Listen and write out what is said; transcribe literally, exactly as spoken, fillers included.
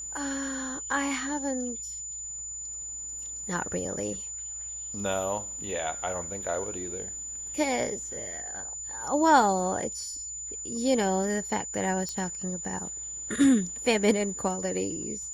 Uh, I haven't. Not really. No, yeah, I don't think I would either. Cause, uh, well, it's, you know, the fact that I was talking about feminine qualities.